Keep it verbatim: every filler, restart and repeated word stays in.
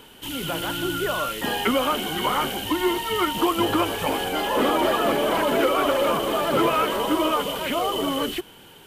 Überraschungsjoi. Überraschung, Überraschung. Du kommst schon. Überraschung, Überraschung. Schon gut.